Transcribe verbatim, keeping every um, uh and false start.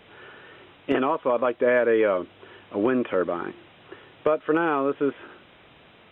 And also I'd like to add a, uh, a wind turbine. But for now, this is